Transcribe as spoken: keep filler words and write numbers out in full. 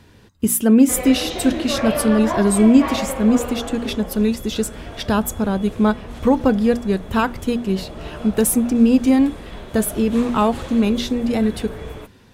islamistisch, türkisch-nationalistisch, also sunnitisch-islamistisch, türkisch-nationalistisches Staatsparadigma propagiert wird, tagtäglich. Und das sind die Medien, dass eben auch die Menschen, die eine Tür-